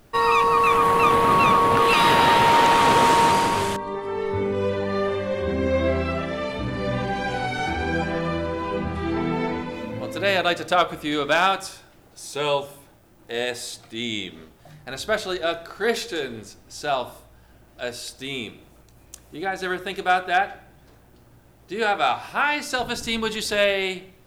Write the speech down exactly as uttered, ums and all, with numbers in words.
Well, today I'd like to talk with you about self-esteem, and especially a Christian's self-esteem. You guys ever think about that? Do you have a high self-esteem, would you say,